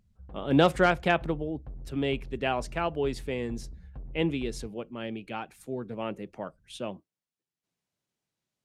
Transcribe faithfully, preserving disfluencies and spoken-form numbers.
Uh, enough draft capital to make the Dallas Cowboys fans envious of what Miami got for Devontae Parker. So